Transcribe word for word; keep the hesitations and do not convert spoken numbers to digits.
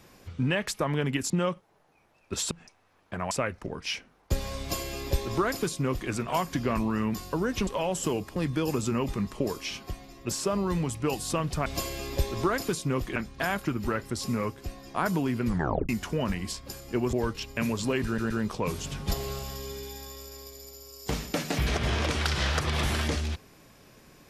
Next, I'm going to get Snook, the and our side porch. The breakfast nook is an octagon room, originally also built as an open porch. The sunroom was built sometime. The breakfast nook and after the breakfast nook, I believe in the nineteen twenties, it was porch and was later enclosed.